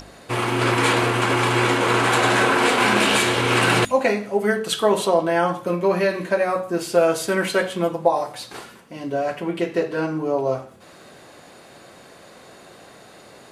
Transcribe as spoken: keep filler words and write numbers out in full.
Okay, over here at the scroll saw now, I'm going to go ahead and cut out this uh, center section of the box. And uh, after we get that done, we'll uh,